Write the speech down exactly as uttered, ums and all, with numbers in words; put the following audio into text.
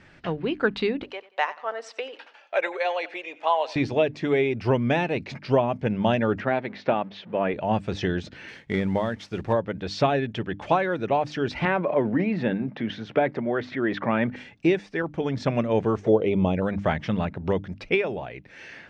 a week or two to get back on his feet. A new L A P D policies led to a dramatic drop in minor traffic stops by officers. In March, the department decided to require that officers have a reason to suspect a more serious crime if they're pulling someone over for a minor infraction like a broken taillight.